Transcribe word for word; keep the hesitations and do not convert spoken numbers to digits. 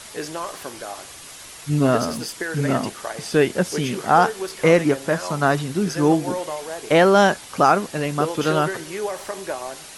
is not from God. Não, não. Isso aí, assim, a Ellie, a personagem do jogo, ela, claro, ela é imatura na...